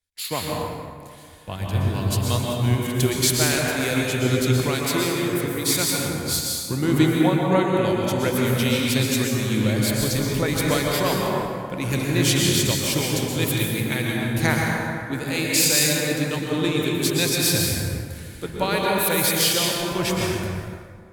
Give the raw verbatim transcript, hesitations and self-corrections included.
Trump. Biden last month moved to expand the eligibility criteria for resettlements, removing one roadblock to refugees entering the U S put in place by Trump, but he had initially stopped short of lifting the annual cap, with aides saying they did not believe it was necessary. But Biden faced sharp pushback.